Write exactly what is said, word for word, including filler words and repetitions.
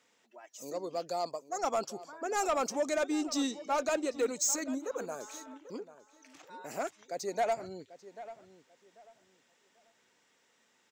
nga bwe bagamba nanga abantu mananga abantu bogera bingi bagambye ddeno Kisenyi ne banange aha kati endala